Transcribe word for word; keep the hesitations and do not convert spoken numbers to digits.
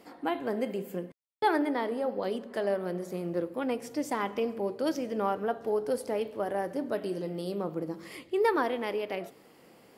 But வந்து different. இதில் வந்து நிறைய ஒயிட் கலர் வந்து சேர்ந்துருக்கும். நெக்ஸ்ட்டு சாட்டின் போத்தோஸ். இது நார்மலாக போத்தோஸ் டைப் வராது, பட் இதில் நேம் அப்படி தான். இந்த மாதிரி நிறைய டைப்ஸ்